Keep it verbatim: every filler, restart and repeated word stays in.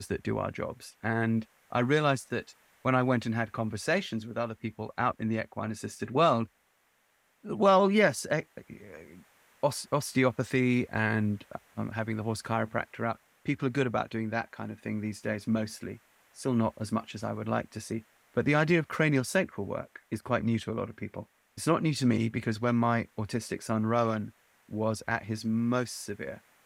that do our jobs. And I realized that when I went and had conversations with other people out in the equine assisted world, well, yes, osteopathy and um, having the horse chiropractor out, people are good about doing that kind of thing these days, mostly. Still not as much as I would like to see. But the idea of cranial sacral work is quite new to a lot of people. It's not new to me because when my autistic son, Rowan, was at his most severe,